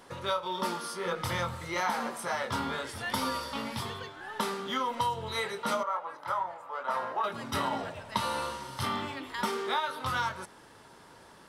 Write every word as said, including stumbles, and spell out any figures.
Evolution, F B I type investigation. You old lady thought I was gone, but I wasn't gone. That's when I just